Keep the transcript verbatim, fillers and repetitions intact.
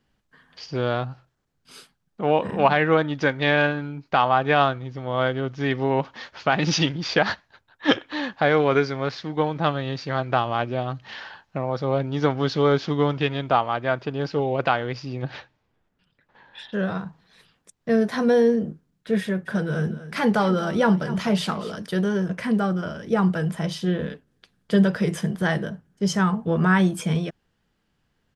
是啊，我我还说你整天打麻将，你怎么就自己不反省一下？还有我的什么叔公，他们也喜欢打麻将，然后我说你怎么不说叔公天天打麻将，天天说我打游戏呢？是啊，呃，他们就是可能看到的样本太少了，觉得看到的样本才是真的可以存在的。就像我妈以前也。